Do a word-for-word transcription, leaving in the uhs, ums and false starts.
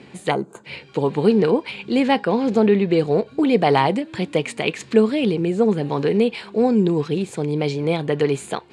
Alpes. Pour Bruno, les vacances dans le Luberon ou les balades, prétexte à explorer les maisons abandonnées, ont nourri son imaginaire d'adolescent.